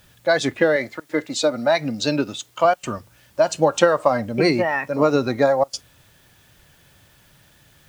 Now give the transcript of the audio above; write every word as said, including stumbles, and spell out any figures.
Guys are carrying three fifty-seven Magnums into the classroom. That's more terrifying to me exactly. than whether the guy wants